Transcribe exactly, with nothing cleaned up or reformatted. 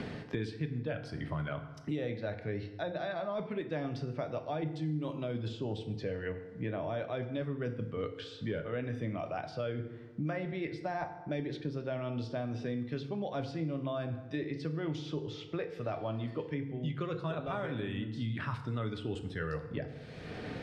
there's hidden depths that you find out. Yeah, exactly. And, and I put it down to the fact that I do not know the source material. You know, I, I've never read the books yeah. or anything like that. So maybe it's that, maybe it's because I don't understand the theme. Because from what I've seen online, it's a real sort of split for that one. You've got people... You've got to kind of... Apparently, you have to know the source material. Yeah.